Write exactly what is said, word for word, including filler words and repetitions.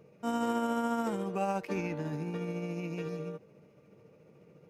बाकी नहीं।